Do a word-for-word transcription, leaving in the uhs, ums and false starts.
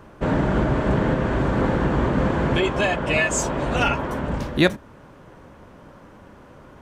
Beat that, gas. Ah. Yep.